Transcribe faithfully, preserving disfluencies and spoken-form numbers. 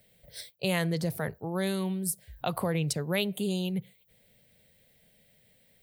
and the different rooms according to ranking.